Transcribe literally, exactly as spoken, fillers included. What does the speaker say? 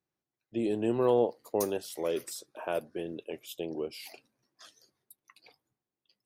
The innumerable cornice lights had been extinguished.